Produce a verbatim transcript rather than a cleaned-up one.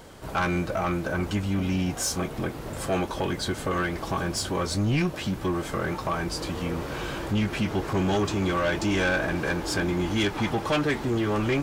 and and and give you leads, like like former colleagues referring clients to us, new people referring clients to you, new people promoting your idea and and sending you here, people contacting you on LinkedIn.